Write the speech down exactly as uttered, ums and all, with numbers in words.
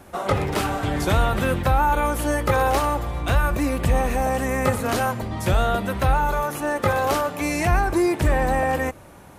चांद तारों से कहो अभी ठहरे जरा, चांद तारों से कहो कि अभी ठहरे।